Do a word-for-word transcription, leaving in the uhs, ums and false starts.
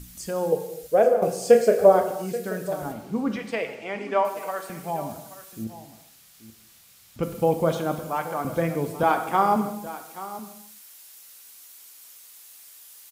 till right around six o'clock Eastern time. Who would you take? Andy Dalton, Carson Palmer. Put the poll question up at locked on bengals dot com.